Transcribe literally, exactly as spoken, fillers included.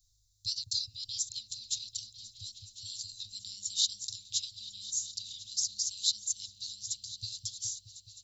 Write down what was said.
But the communists infiltrated urban with legal organizations like trade unions, student associations, and political parties.